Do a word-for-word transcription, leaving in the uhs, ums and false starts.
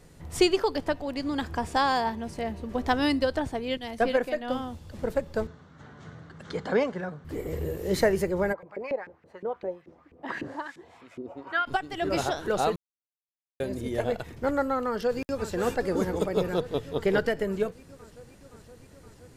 Sí, dijo que está cubriendo unas casadas, no sé, supuestamente otras salieron a decir está perfecto, que no. Está perfecto. Aquí está bien que, la, que ella dice que es buena compañera, se nota ahí. No, aparte lo que yo... Los, ah, no, no, no, no, yo digo que se nota que es buena compañera, que no te atendió